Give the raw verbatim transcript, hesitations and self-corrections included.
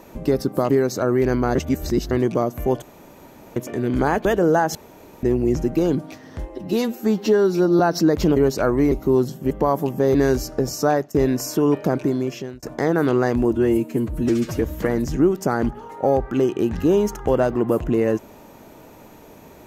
Get to Papyrus Arena match gives a turn about four points in a match where the last then wins the game. The game features a large selection of Papyrus Arena vehicles, very powerful venues, exciting solo camping missions, and an online mode where you can play with your friends real time or play against other global players.